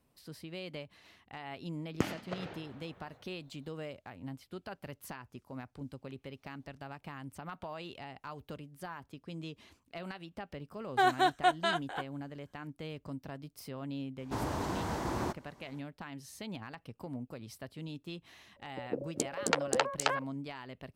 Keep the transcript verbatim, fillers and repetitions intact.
Si vede eh, in, negli Stati Uniti dei parcheggi dove eh, innanzitutto attrezzati come appunto quelli per i camper da vacanza, ma poi eh, autorizzati, quindi è una vita pericolosa, una vita al limite, una delle tante contraddizioni degli Stati Uniti, anche perché il New York Times segnala che comunque gli Stati Uniti eh, guideranno la ripresa mondiale, perché